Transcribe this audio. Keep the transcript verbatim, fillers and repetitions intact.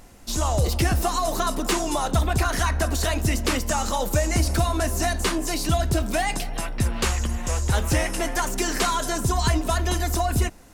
Ich kiffe auch ab und zu mal, doch mein Charakter beschränkt sich nicht darauf. Wenn ich komme, setzen sich Leute weg. Erzählt mir das gerade so ein wandelndes Häufchen.